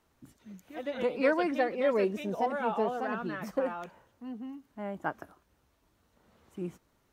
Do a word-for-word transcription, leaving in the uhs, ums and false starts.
The, the earwigs pink, are earwigs and centipedes are centipedes. mm-hmm. I thought so. See.